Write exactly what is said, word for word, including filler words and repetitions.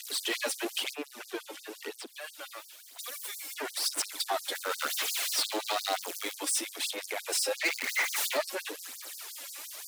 This Jasmine King, it's been uh, quite a few years since we talked to her, so uh, we will see what she's got to say. Jasmine.